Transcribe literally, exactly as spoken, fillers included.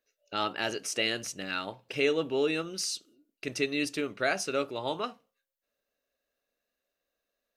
um, as it stands now. Caleb Williams continues to impress at Oklahoma.